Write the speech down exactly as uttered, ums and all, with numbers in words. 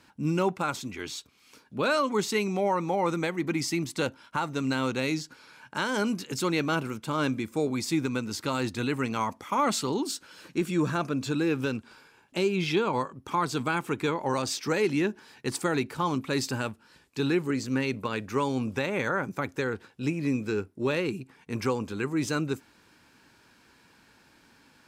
No passengers. Well, we're seeing more and more of them. Everybody seems to have them nowadays. And it's only a matter of time before we see them in the skies delivering our parcels. If you happen to live in Asia or parts of Africa or Australia, it's fairly commonplace to have deliveries made by drone there. In fact, they're leading the way in drone deliveries. And the